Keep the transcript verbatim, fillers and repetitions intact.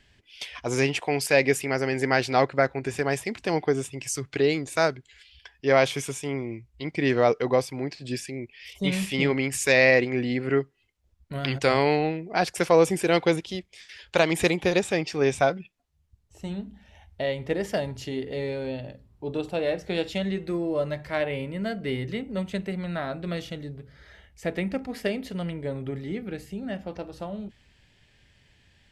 Às vezes a gente consegue, assim, mais ou menos imaginar o que vai acontecer, mas sempre tem uma coisa, assim, que surpreende, sabe? E eu acho isso, assim, incrível. Eu, eu gosto muito disso em, em Sim, sim. filme, em série, em livro. Aham. Então, acho que você falou, assim, seria uma coisa que, pra mim, seria interessante ler, sabe? Sim, é interessante. É, o Dostoiévski, eu já tinha lido Ana Karenina dele, não tinha terminado, mas tinha lido setenta por cento, se eu não me engano, do livro, assim, né? Faltava só um